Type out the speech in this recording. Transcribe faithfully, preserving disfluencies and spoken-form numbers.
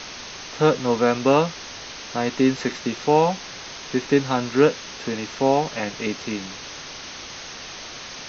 third November nineteen sixty four, fifteen hundred twenty four and eighteen.